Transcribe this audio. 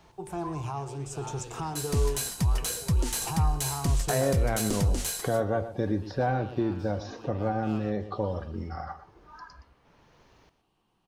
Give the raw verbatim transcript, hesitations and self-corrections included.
Family housing such as condos, townhouses. Erano caratterizzati da strane corna.